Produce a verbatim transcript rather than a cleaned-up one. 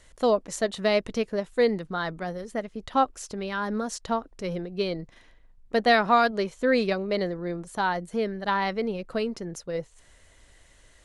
Thorpe is such a very particular friend of my brother's that if he talks to me I must talk to him again. But there are hardly three young men in the room besides him that I have any acquaintance with.